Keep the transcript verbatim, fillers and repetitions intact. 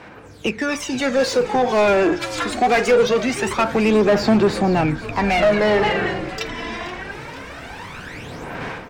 Et que si Dieu veut secours, euh, tout ce qu'on va dire aujourd'hui, ce sera pour l'élévation de son âme. Amen. Amen.